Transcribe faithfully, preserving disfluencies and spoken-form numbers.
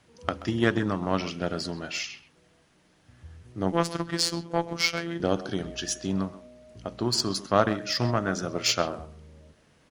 а ти jedino možeš da razumeš. Mnogostruki su pokušaji da otkrijem čistinu, a tu se u stvari šuma ne završava.